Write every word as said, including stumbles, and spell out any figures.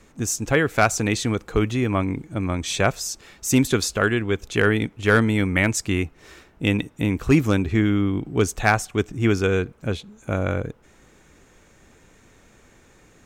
this entire fascination with koji among among chefs seems to have started with Jerry, Jeremy Umansky in in Cleveland, who was tasked with he was a, a uh,